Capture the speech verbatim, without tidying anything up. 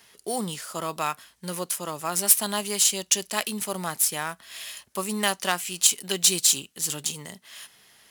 u nich choroba nowotworowa, zastanawia się, czy ta informacja powinna trafić do dzieci z rodziny.